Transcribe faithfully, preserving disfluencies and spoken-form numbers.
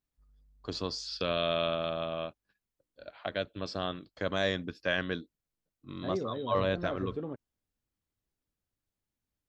قصص، آه، حاجات مثلا كماين بتتعمل، مثلا ايوه ايوه، عشان مرة هي كده انا تعمل قلت له له